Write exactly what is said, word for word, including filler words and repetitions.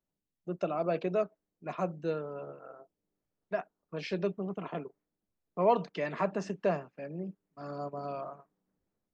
فضلت العبها كده لحد آه، لا فشدتني فتره حلوه. فبرضك يعني حتى سبتها فاهمني، ما ما